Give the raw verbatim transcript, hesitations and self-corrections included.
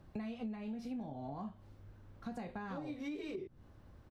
ไนท์ไนท์ไม่ใช่หมอเข้าใจเปล่าเฮ้ยพี่